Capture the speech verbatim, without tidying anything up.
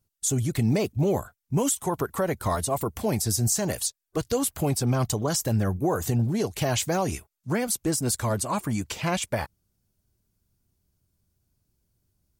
so you can make more. Most corporate credit cards offer points as incentives, but those points amount to less than their worth in real cash value. Ramps Business Cards offer you cash back.